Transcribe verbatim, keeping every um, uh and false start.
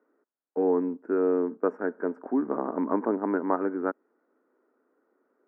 Und äh, was halt ganz cool war, am Anfang haben mir immer alle gesagt,